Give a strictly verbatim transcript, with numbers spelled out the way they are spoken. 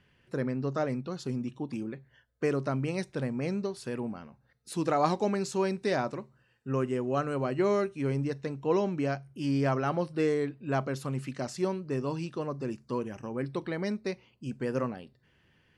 tremendo talento, eso es indiscutible, pero también es tremendo ser humano. Su trabajo comenzó en teatro, lo llevó a Nueva York y hoy en día está en Colombia, y hablamos de la personificación de dos íconos de la historia, Roberto Clemente y Pedro Knight.